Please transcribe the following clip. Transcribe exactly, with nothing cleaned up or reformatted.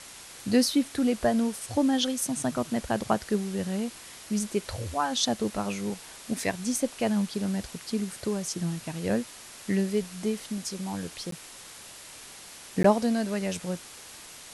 de suivre tous les panneaux fromagerie cent cinquante mètres à droite que vous verrez, visiter trois châteaux par jour ou faire dix-sept câlins au kilomètre au petit louveteau assis dans la carriole, levez définitivement le pied. Lors de notre voyage breton,